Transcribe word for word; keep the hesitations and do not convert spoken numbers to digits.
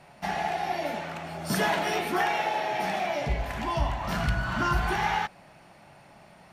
Set me free!